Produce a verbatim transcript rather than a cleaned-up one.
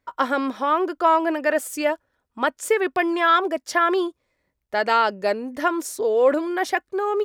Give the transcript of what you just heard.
अहं हाङ्ग्काङ्ग्-नगरस्य मत्स्यविपण्यां गच्छामि, तदा गन्धं सोढुं न शक्नोमि।